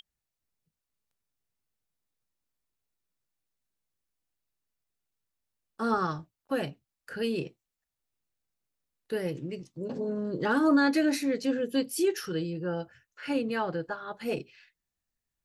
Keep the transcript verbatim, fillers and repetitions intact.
啊，会可以。对你，嗯，然后呢，这个是就是最基础的一个配料的搭配。